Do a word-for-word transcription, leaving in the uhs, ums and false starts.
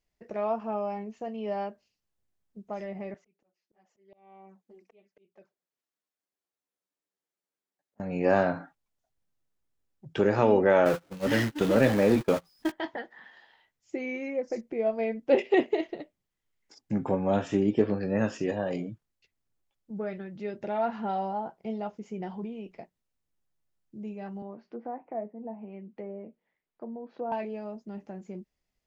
Trabajaba en sanidad para ejércitos hace ya un tiempito. Sanidad. Tú eres Sí, abogada, tú no eres, tú no eres médico. sí, efectivamente. ¿Cómo así? ¿Qué funciones hacías ahí? Bueno, yo trabajaba en la oficina jurídica. Digamos, tú sabes que a veces la gente, como usuarios, no están siempre